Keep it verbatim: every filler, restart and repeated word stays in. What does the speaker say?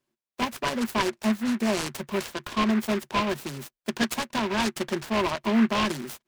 That's why we fight every day to push for common sense policies to protect our right to control our own bodies